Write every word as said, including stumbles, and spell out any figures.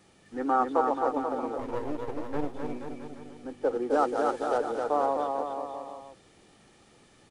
لما صدق به رؤوس الأمور من تغريدات على الإرشاد الخاص